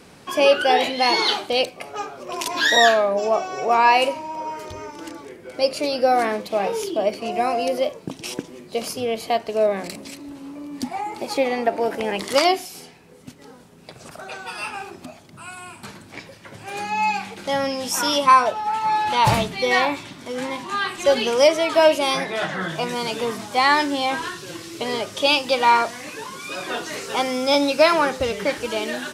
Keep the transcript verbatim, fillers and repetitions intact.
tape that isn't that thick or wide, make sure you go around twice. But if you don't use it, just you just have to go around. It should end up looking like this. Then when you see how it, that right there, isn't it? So the lizard goes in, and then it goes down here, and then it can't get out. And then you're going to want to put a cricket in.